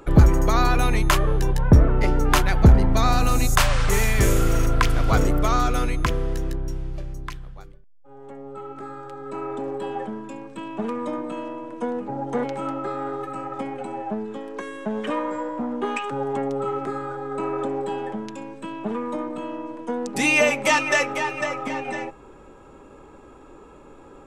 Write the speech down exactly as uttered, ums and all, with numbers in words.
Watch me ball on it. Now watch me ball on it. Yeah. Now watch me ball on it. D A got that, got that, got that.